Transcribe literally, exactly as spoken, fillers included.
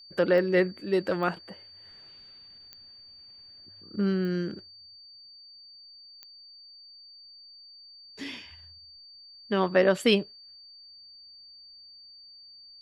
Tú le, le, le tomaste. Mm, no, pero sí.